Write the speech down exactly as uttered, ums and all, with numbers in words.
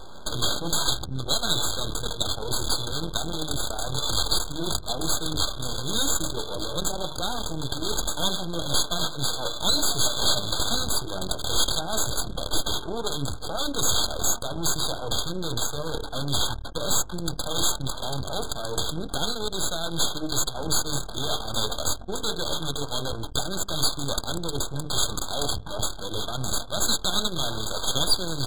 schon im Übergangsstand nach Hause kommen, dann würde ich sagen, spielt Aussehen eine riesige Rolle. Und aber darum geht, einfach nur entspannt eine Frau anzusprechen, kennenzulernen, auf der Straße zum Beispiel, oder im Freundeskreis, da muss sich ja auch tendenziell eigentlich die besten, tollsten Frauen aufhalten, dann würde ich sagen, spielt das Aussehen eher eine etwas untergeordnete Rolle und ganz, ganz viele andere Punkte sind auch noch relevant. Was ist deine Meinung dazu?